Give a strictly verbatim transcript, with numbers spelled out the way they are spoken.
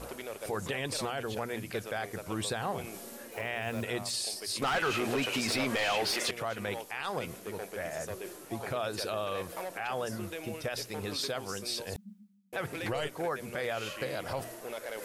for Dan Snyder wanting to get back at Bruce Allen. And it's Snyder who leaked these emails to try to make Allen look bad because of Allen contesting his severance and having to go to court and pay out his pay out.